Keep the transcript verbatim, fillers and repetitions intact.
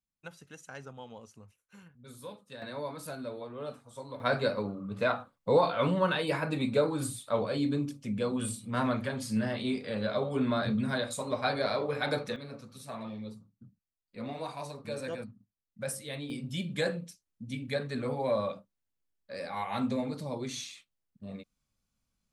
نفسك لسه عايزه ماما اصلا. بالظبط. يعني هو مثلا لو الولد حصل له حاجه او بتاع، هو عموما اي حد بيتجوز او اي بنت بتتجوز مهما كان سنها ايه، آه، اول ما ابنها يحصل له حاجه اول حاجه بتعملها تتصل على مامتها، يا ماما حصل كذا بالظبط. كذا. بس يعني دي بجد، دي بجد اللي هو آه، عند مامتها وش يعني.